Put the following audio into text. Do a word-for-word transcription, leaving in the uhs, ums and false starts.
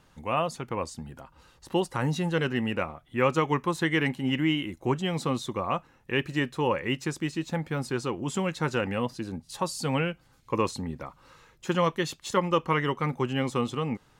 살펴봤습니다. 스포츠 단신 전해드립니다. 여자 골프 세계 랭킹 일 위 고진영 선수가 엘피지에이 투어 에이치에스비씨 챔피언스에서 우승을 차지하며 시즌 첫 승을 거뒀습니다. 최종 합계 십칠 언더파를 기록한 고진영 선수는